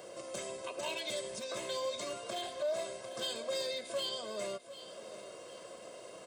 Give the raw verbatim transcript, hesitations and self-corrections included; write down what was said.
I wanna get to know you better than where you're from.